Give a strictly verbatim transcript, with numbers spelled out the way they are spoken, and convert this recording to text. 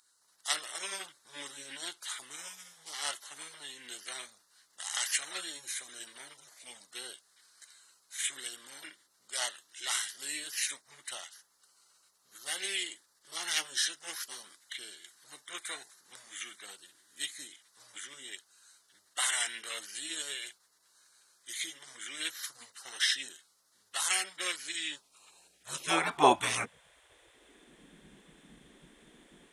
الان موریانه تمام ارکان این نظام و اشعار این سلیمان رو خونده. سلیمان در لحظه سقوط است. ولی من همیشه گفتم که ما دو تا موضوع داریم، یکی موضوع براندازی، یکی موضوع فروپاشی. براندازی با